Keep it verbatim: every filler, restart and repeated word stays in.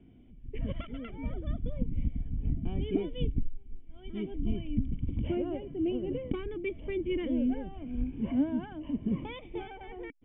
Paano best friend sila?